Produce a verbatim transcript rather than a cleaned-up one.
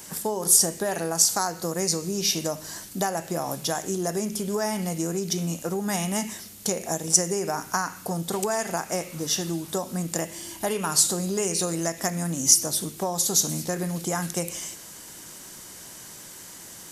forse per l'asfalto reso viscido dalla pioggia. Il ventiduenne di origini rumene, che risiedeva a Controguerra, è deceduto, mentre è rimasto illeso il camionista. Sul posto sono intervenuti anche